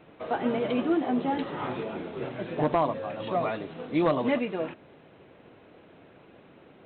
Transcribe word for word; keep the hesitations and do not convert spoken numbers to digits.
فإن يعيدون أم جاز؟ مطالب هذا أبو علي. إي والله. نبي دور.